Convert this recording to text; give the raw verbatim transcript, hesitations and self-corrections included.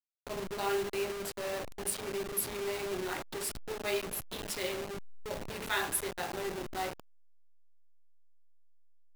blindly into consuming, consuming, and like just always eating what you fancy at that moment, like